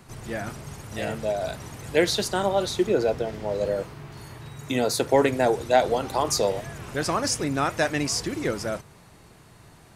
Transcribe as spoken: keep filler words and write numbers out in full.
Yeah. Yeah. And uh, there's just not a lot of studios out there anymore that are, you know, supporting that that one console. There's honestly not that many studios out there.